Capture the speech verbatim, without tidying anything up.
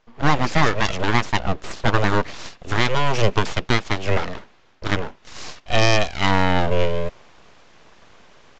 Ouais, mais ça, ouais, voilà, ça, sur le, vraiment, je ne pensais pas faire du mal. Vraiment. Et, euh,